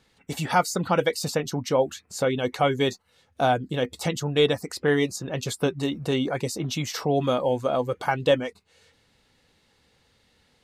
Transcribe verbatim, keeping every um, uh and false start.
If you have some kind of existential jolt, so, you know, COVID, um, you know, potential near-death experience and, and just the, the, the, I guess, induced trauma of, of a pandemic,